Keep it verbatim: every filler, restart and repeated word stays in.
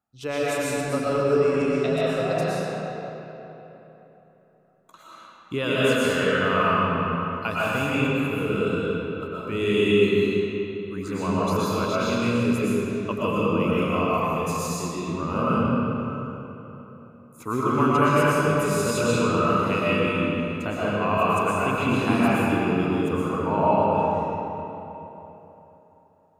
Jackson's ability and effortless. Yeah, that's fair. Um, I think the, a big reason why most of the question is of the way the offense did run through Lamar Jackson. It's such a run-heavy type of offense. I think he has the ability to throw the ball.